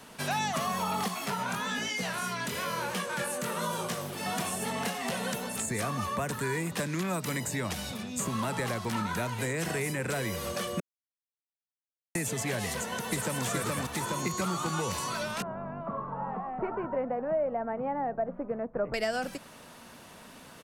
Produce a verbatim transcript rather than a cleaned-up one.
Seamos parte de esta nueva conexión. Sumate a la comunidad de R N Radio. Redes sociales. Estamos, estamos, estamos, estamos con vos. siete y treinta y nueve de la mañana, me parece que nuestro operador...